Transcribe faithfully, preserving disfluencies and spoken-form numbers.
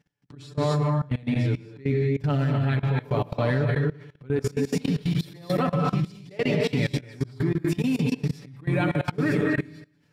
superstar, and he's a big-time, high-profile player. But it seems like he keeps failing up. He keeps getting chances with good teams and great opportunities.